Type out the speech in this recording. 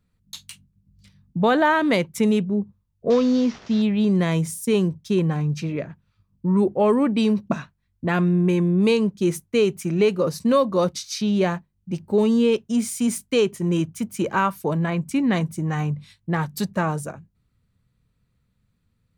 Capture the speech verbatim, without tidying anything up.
Bola Ahmed Tinubu, onye isi iri na ise nke Naịjirịa, rụrụ ọrụ dị mkpa na mmemme nke steeti Lagos n'oge ọchịchị ya dịka onye isi steeti n'etiti afọ nineteen ninety-nine na two thousand.